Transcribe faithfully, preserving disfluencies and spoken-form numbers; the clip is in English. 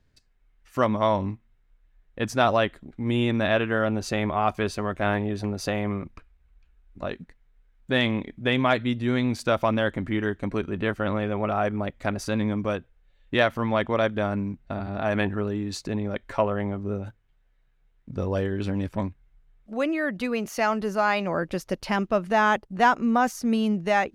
from home. It's not like me and the editor in the same office and we're kind of using the same like thing. They might be doing stuff on their computer completely differently than what I'm like kind of sending them. But yeah, from like what I've done, uh, I haven't really used any like coloring of the the layers or anything. When you're doing sound design or just a temp of that, that must mean that